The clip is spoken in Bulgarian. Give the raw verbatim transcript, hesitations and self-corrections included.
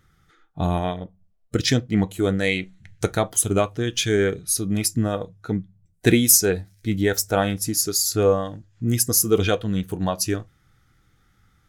А, причината има Кю енд Ей така по средата е, че са наистина към трийсет пи ди еф страници с а, наистина съдържателна информация.